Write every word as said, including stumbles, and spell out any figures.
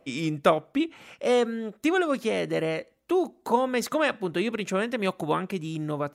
intoppi. E, ti volevo chiedere, tu come, siccome appunto io principalmente mi occupo anche di innovazione,